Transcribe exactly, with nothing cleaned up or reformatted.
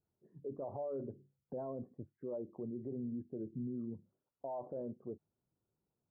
it's a hard balance to strike when you're getting used to this new offense with